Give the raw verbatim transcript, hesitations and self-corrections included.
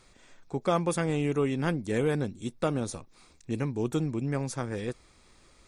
국가안보상의 이유로 인한 예외는 있다면서 이는 모든 문명사회의